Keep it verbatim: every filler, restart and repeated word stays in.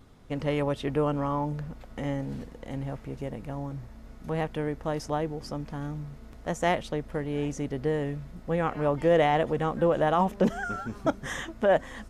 Can tell you what you're doing wrong and, and help you get it going. We have to replace labels sometime. That's actually pretty easy to do. We aren't real good at it. We don't do it that often. but,